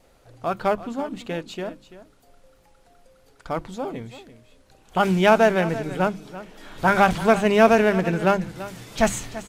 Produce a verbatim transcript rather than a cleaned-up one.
Aa karpuz varmış gerçi ya. Karpuz var mıymış? Lan niye haber vermediniz lan? Lan karpuzlar size niye haber vermediniz lan? Kes.